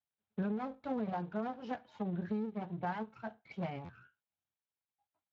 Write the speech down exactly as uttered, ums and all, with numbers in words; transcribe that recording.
Le menton et la gorge sont gris verdâtre clair.